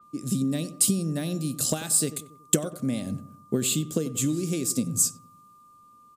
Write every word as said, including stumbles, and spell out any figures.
the nineteen ninety classic Darkman, where she played Julie Hastings.